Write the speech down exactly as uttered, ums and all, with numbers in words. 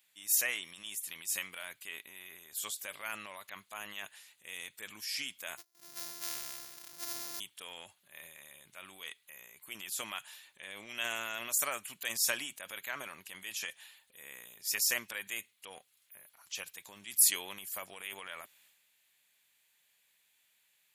I sei ministri mi sembra che eh, sosterranno la campagna eh, per l'uscita eh, dall'U E, eh, quindi insomma eh, una, una strada tutta in salita per Cameron, che invece eh, si è sempre detto eh, a certe condizioni favorevole alla